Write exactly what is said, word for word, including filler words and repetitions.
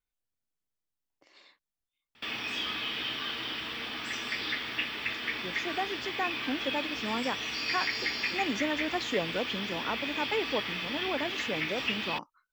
也是，但是这但同时在这个情况下，他那你现在就是他选择贫穷，而不是他被迫贫穷。那如果他是选择贫穷，